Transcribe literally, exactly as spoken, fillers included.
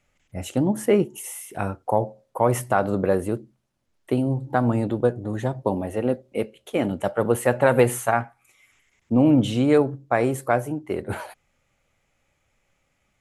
Acho que eu não sei se- a- qual, qual estado do Brasil tem o tamanho do, Ba- do Japão, mas ele é, é pequeno, dá para você atravessar num dia o país quase inteiro.